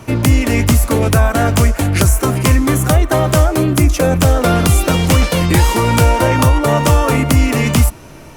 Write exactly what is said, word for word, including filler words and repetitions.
Били диско дорогой, жастық келмес қайтадан, дичаталар ыстық қой. Эх, өмір ай молодой, били диско.